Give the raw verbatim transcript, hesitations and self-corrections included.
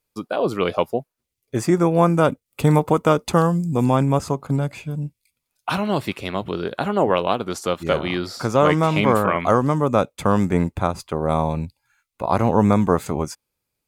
that was really helpful. Is he the one that came up with that term, the mind-muscle connection? I don't know if he came up with it. I don't know where a lot of the stuff yeah, that we use because I like, remember came from. I remember that term being passed around, but I don't remember if it was